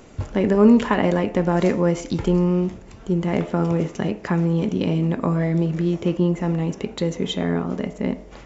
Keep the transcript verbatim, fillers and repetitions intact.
like the only part I liked about it was eating Din Tai Fung with like Kam-Ning at the end, or maybe taking some nice pictures with Cheryl. That's it.